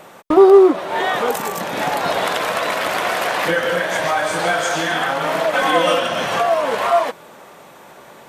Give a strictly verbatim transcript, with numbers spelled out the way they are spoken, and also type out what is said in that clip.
Fair catch by Sebastiano.